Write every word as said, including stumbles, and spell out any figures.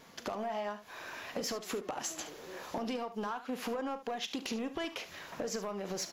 gegangen heuer. Es hat viel gepasst. Und ich habe nach wie vor noch ein paar Stückchen übrig, also wenn mir was